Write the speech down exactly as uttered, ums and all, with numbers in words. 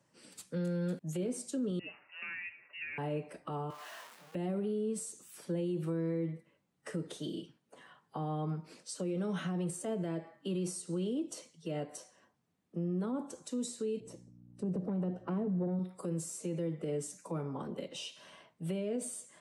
Mm, this to me like a berries flavored cookie. Um, so, you know, having said that, it is sweet, yet not too sweet to the point that I won't consider this gourmandish. This